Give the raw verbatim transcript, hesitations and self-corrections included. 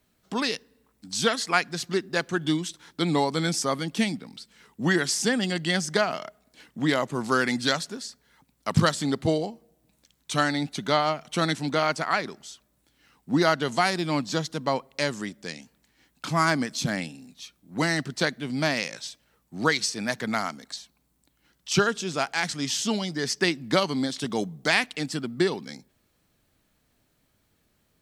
split, just like the split that produced the northern and southern kingdoms. We are sinning against God. We are perverting justice, oppressing the poor, turning to God, turning from God to idols. We are divided on just about everything: climate change, wearing protective masks, race, and economics. Churches are actually suing their state governments to go back into the building